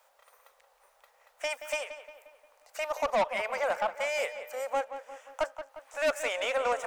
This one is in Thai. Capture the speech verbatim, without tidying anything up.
พี่พี่พี่เป็นคนบอกเองไม่ใช่เหรอครับพี่พี่ว่าก็เลือกสีนี้กันเลย